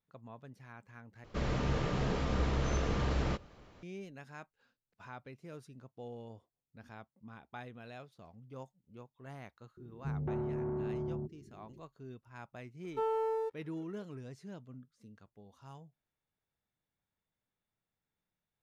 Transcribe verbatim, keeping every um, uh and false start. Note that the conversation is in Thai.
กับหมอบัญชาทางไทยนี้นะครับพาไปเที่ยวสิงคโปร์นะครับมาไปมาแล้วสองยกยกแรกก็คือว่าไปอย่างไรยกที่สองก็คือพาไปที่ไปดูเรื่องเหลือเชื่อบนสิงคโปร์เขา